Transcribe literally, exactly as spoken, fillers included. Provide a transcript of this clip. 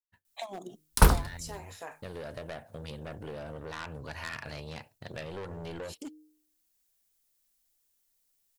อืมค่ะอ่าใช่ค่ะจะเหลือแต่แบบผมเห็นแบบเหลือร้านหมูกระทะอะไรเงี้ยแบบวัยรุ่นนี่รวม